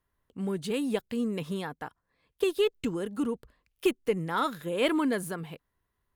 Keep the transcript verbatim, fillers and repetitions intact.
مجھے یقین نہیں آتا کہ یہ ٹور گروپ کتنا غیر منظم ہے۔